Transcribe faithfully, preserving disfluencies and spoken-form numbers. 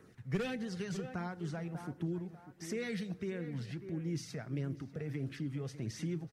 grandes resultados aí no futuro, seja em termos de policiamento preventivo e ostensivo,